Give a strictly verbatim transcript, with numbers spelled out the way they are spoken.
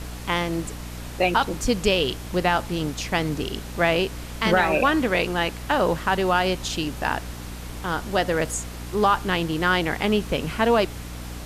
and Thank up you. to date without being trendy, right? And right. are wondering like, oh, how do I achieve that? Uh, whether it's lot ninety-nine or anything, how do I